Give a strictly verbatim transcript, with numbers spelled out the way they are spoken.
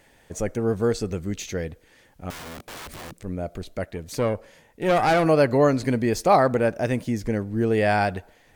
It's like the reverse of the Vooch trade uh, from that perspective. So, you know, I don't know that Goran's going to be a star, but I, I think he's going to really add